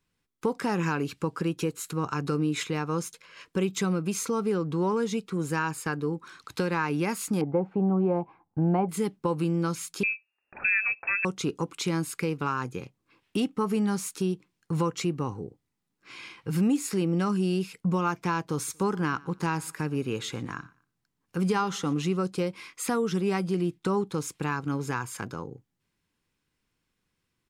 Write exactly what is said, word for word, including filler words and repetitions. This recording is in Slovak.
Pokarhal ich pokrytectvo a domýšľavosť, pričom vyslovil dôležitú zásadu, ktorá jasne definuje medze povinnosti voči občianskej vláde i povinnosti voči Bohu. V mysli mnohých bola táto sporná otázka vyriešená. V ďalšom živote sa už riadili touto správnou zásadou.